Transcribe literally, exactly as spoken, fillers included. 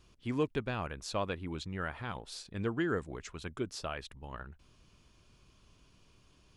He looked about and saw that he was near a house, in the rear of which was a good-sized barn.